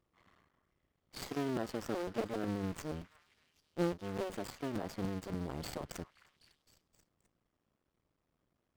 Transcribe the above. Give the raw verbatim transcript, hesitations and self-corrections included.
술을 마셔서 오게 되었는지 울기 위해서 술을 마셨는지는 알 수 없었다.